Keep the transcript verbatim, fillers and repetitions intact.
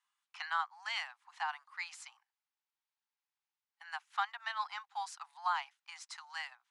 cannot live without increasing. And the fundamental impulse of life is to live.